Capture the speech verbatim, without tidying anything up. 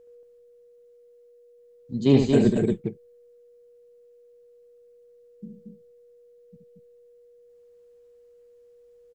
जी sir.